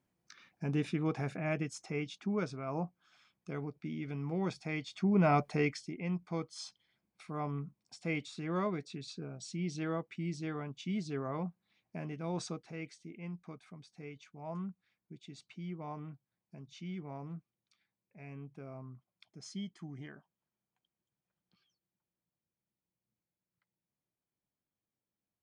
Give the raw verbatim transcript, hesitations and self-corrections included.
And if you would have added stage two as well, there would be even more. Stage two now takes the inputs from stage zero, which is uh, C zero, P zero, and G zero, and it also takes the input from stage one, which is P one and G one, and um, the C two here.